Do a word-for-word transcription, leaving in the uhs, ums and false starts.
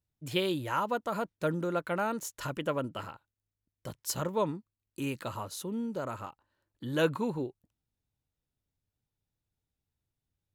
ध्येयावतः तण्डुलकणान् स्थापितवन्तः, तत्सर्वम् एकः सुन्दरः लघुः